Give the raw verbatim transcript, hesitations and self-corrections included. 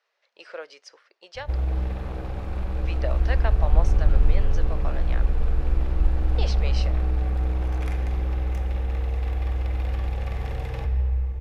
ich rodziców i dziadków. Wideoteka pomostem między pokoleniami. Nie śmiej się.